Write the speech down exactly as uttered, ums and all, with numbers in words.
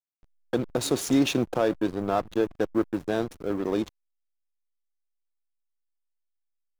An association type is an object that represents a relation